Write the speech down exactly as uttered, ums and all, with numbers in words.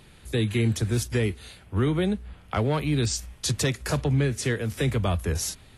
game to this date. Ruben, I want you to to take a couple minutes here and think about this.